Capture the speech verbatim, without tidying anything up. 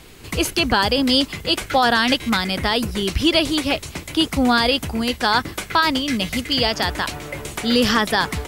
इसके बारे में एक पौराणिक मान्यता ये भी रही है कि कुंवारे कुएं का पानी नहीं पिया जाता, लिहाजा